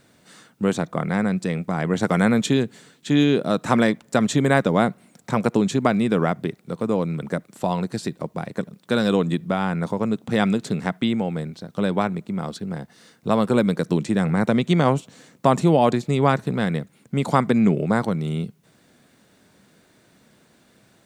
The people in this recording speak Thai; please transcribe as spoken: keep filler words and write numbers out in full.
บริษัทก่อนหน้านั้นเจ๊งไปบริษัทก่อนหน้านั้นชื่อชื่อเอ่อทำอะไรจำชื่อไม่ได้แต่ว่าทำการ์ตูนชื่อ Bunny the Rabbit แล้วก็โดนเหมือนกับฟ้องลิขสิทธิ์ออกไปก็ก็เลยโดนยึดบ้านแล้วเขาก็นึกพยายามนึกถึง Happy Moments ก็เลยวาด Mickey Mouse ขึ้นมาแล้วมันก็เลยเป็นการ์ตูนที่ดังมากแต่ Mickey Mouse ตอนที่ Walt Disney วาดขึ้นมาเนี่ยมีความเป็นหนูมากกว่านี้